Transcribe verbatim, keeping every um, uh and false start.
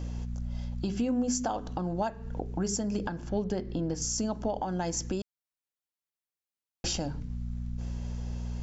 If you missed out on what recently unfolded in the Singapore online space,